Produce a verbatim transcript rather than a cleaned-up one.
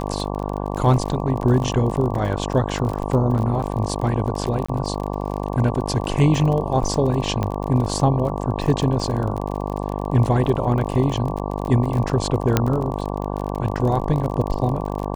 depths, constantly bridged over by a structure firm enough in spite of its lightness, and of its occasional oscillation in the somewhat vertiginous air, invited on occasion, in the interest of their nerves, a dropping of the plummet